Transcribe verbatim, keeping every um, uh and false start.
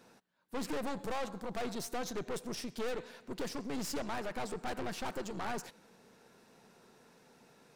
Foi escrever o pródigo para um país distante, depois para o chiqueiro, porque achou que merecia mais, a casa do pai estava chata demais.